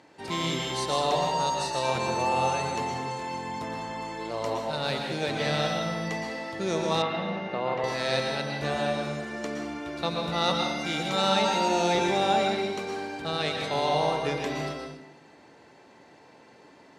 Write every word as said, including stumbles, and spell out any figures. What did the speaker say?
ที่สองอักษรไว้หลอกให้เพื่อยังเพื่อหวังตอบแทนอันใดคำพักที่หายเอ่ยไว้ให้ขอดึง